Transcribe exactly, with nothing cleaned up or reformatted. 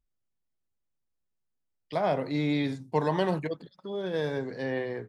Claro, y por lo menos yo trato de, eh,